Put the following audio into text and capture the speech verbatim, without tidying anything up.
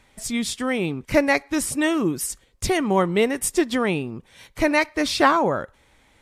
You stream. Connect the snooze. ten more minutes to dream. Connect the shower.